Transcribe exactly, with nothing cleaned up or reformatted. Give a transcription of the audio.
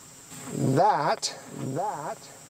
that, that,